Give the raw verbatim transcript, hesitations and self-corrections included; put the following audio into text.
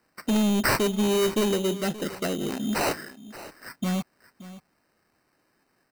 And so we will live with butterfly wings.